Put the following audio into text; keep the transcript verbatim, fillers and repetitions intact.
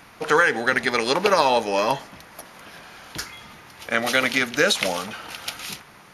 already, but we're going to give it a little bit of olive oil. And we're going to give this one